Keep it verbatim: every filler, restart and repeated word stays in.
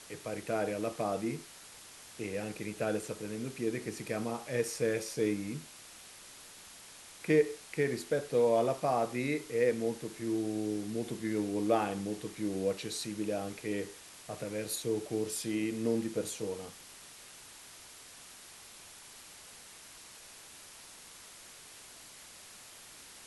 è paritaria alla PADI e anche in Italia sta prendendo piede, che si chiama S S I, che, che rispetto alla PADI è molto più, molto più online, molto più accessibile anche attraverso corsi non di persona.